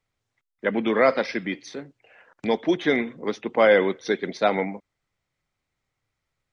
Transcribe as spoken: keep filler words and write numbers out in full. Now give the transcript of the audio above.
Я буду рад ошибиться, но Путин, выступая вот с этим самым